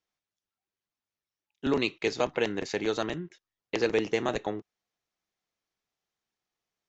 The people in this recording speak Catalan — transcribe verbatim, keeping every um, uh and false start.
L'únic que es va prendre seriosament és el vell tema de com